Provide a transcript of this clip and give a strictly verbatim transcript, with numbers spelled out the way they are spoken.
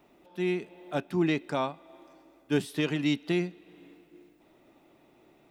à tous les cas de stérilité.